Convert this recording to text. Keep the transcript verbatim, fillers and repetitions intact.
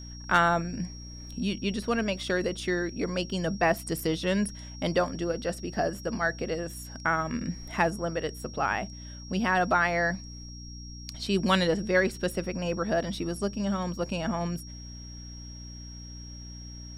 Um, you, you just want to make sure that you're you're making the best decisions and don't do it just because the market is um, has limited supply. We had a buyer. She wanted a very specific neighborhood, and she was looking at homes, looking at homes.